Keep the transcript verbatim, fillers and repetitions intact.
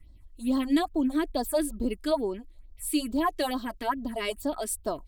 ह्यांना पुन्हा तसंच भिरकवून सीध्या तळहातात धरायचं असतं.